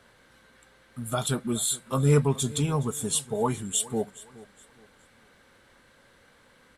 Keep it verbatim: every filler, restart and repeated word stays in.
that it was unable to deal with this boy who spoke